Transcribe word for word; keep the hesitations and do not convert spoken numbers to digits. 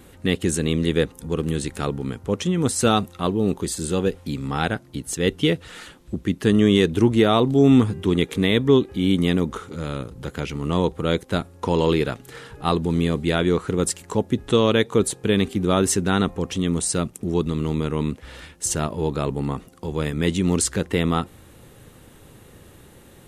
neke zanimljive world music albume. Počinjemo sa albumom koji se zove I Mara i Cvetje. U pitanju je drugi album Dunje Knebel i njenog, da kažemo, novog projekta Kololira. Album je objavio hrvatski Kopito Records pre nekih dvadeset dana. Počinjemo sa uvodnom numerom sa ovog albuma. Ovo je međimurska tema.